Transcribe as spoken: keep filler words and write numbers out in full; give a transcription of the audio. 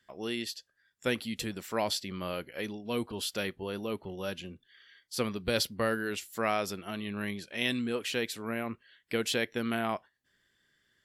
At least, thank you to the Frosty Mug, a local staple, a local legend. Some of the best burgers, fries, and onion rings and milkshakes around. Go check them out.